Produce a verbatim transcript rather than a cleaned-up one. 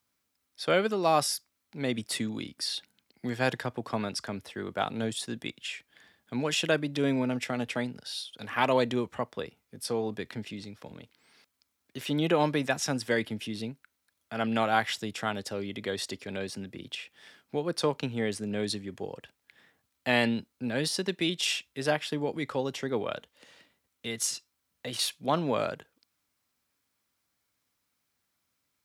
So over the last maybe two weeks, we've had a couple comments come through about Nose to the Beach. And what should I be doing when I'm trying to train this? And how do I do it properly? It's all a bit confusing for me. If you're new to Ombe, that sounds very confusing. And I'm not actually trying to tell you to go stick your nose in the beach. What we're talking here is the nose of your board. And nose to the beach is actually what we call a trigger word. It's a one word